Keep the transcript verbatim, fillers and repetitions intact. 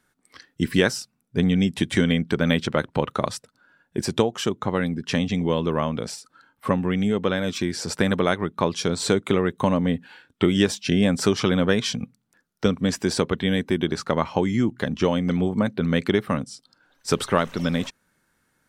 If yes, then you need to tune in to the NatureBacked podcast. It's a talk show covering the changing world around us, from renewable energy, sustainable agriculture, circular economy, to E S G and social innovation. Don't miss this opportunity to discover how you can join the movement and make a difference. Subscribe to the Nature